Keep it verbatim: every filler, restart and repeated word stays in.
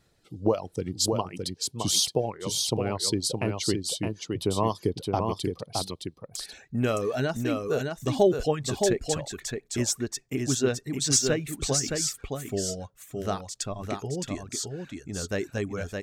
wealth that it's wealth might, that it's might to spoil, to someone else's someone else's entry into the market. To I'm, market not I'm not impressed. No, and I think, no, that, and I think the whole that point, the of whole TikTok point of TikTok is that it was a it was a safe place, safe place for, for that target, that audience. target audience. You know, they they were you know, they